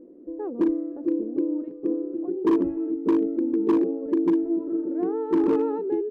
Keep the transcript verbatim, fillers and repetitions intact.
Talosta suuri kun on juuri, juuri, hurraa.